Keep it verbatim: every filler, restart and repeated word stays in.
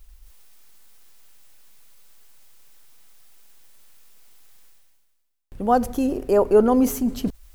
De modo que eu, eu não me senti